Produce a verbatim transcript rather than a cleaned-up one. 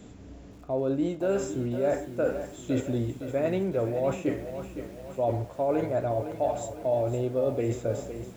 Our leaders reacted swiftly, banning the warship from calling at our ports or naval bases.